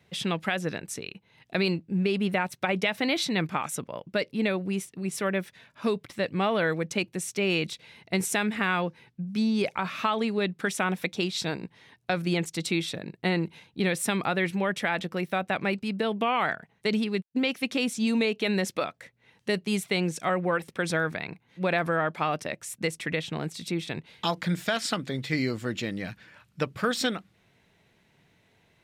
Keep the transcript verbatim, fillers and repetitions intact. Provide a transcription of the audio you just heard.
presidency. I mean, maybe that's by definition impossible. But, you know, we we sort of hoped that Mueller would take the stage and somehow be a Hollywood personification of the institution. And, you know, some others more tragically thought that might be Bill Barr, that he would make the case you make in this book, that these things are worth preserving, whatever our politics, this traditional institution. I'll confess something to you, Virginia. The person